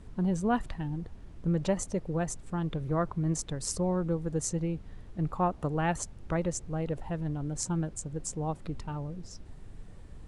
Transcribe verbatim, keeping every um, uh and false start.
On his left hand, the majestic west front of York Minster soared over the city and caught the last brightest light of heaven on the summits of its lofty towers.